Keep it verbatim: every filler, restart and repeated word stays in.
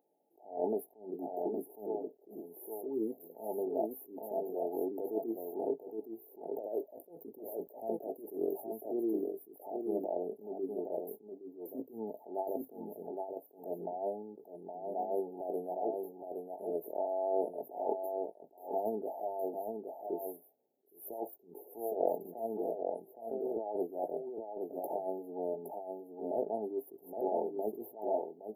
Palm is going to be pretty short, pretty sweet on the left, on the way, but it is slow, but it is slow. But I, I think it is a contact to it, contact to it, it's talking about it, moving about it, moving about it, keeping a lot of things, and a lot of things, their mind, their mind, mind, letting out, letting out, and it's all about trying to have, trying to have self-control, and trying to, trying to get all together, get all together, times when, times when, you might want to just, you might want to, might just want to, might